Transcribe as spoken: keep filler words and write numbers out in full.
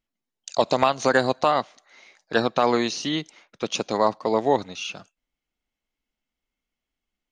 Отаман зареготав. Реготали й усі, хто чатував коло вогнища.